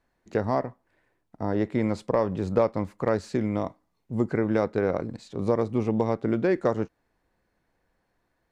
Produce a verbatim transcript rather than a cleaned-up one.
тягар, який насправді здатен вкрай сильно викривляти реальність. От зараз дуже багато людей кажуть,